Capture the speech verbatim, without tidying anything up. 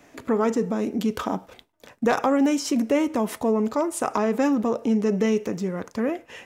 provided by GitHub. The R N A-seq data of colon cancer are available in the data directory